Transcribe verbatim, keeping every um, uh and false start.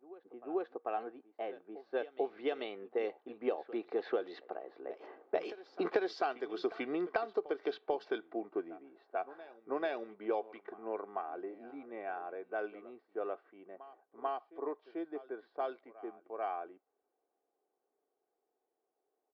Di due sto parlando di Elvis, ovviamente il biopic su Elvis Presley. Beh, interessante questo film, intanto perché sposta il punto di vista. Non è un biopic normale, lineare, dall'inizio alla fine, ma procede per salti temporali,